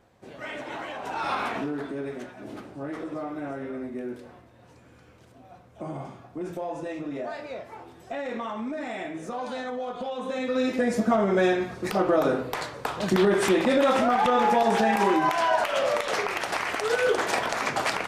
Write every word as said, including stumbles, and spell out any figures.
You're getting it. Right about now, you're gonna get it. Oh, where's Balls Dangly at? Right here. Hey, my man, Zoltan Award, Balls Dangly. Thanks for coming, man. This is my brother. Be rich shit. Give it up to my brother, Balls Dangly.